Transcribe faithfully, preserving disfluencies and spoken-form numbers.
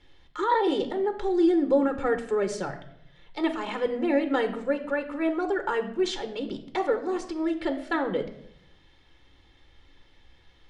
I am Napoleon Bonaparte Froissart, and if I haven't married my great-great-grandmother, I wish I may be everlastingly confounded.